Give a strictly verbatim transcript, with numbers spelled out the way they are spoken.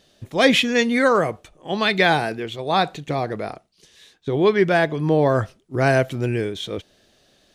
Inflation in Europe. Oh, my God. There's a lot to talk about. So we'll be back with more right after the news. So